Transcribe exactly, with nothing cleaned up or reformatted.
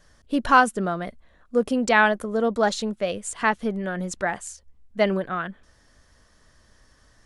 He paused a moment, looking down at the little blushing face half hidden on his breast, then went on.